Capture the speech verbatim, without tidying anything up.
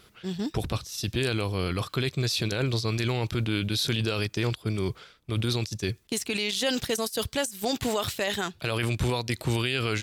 mmh. pour participer à leur, leur collecte nationale dans un élan un peu de, de solidarité entre nos, nos deux entités. Qu'est-ce que les jeunes présents sur place vont pouvoir faire ? Alors ils vont pouvoir découvrir